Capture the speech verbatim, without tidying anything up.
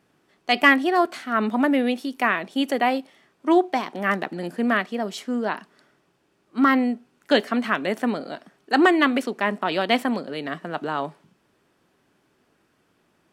แต่การที่เราทำเพราะมันเป็นวิธีการที่จะได้รูปแบบงานแบบนึงขึ้นมาที่เราเชื่อมันเกิดคำถามได้เสมอแล้วมันนำไปสู่การต่อยอดได้เสมอเลยนะสำหรับเรา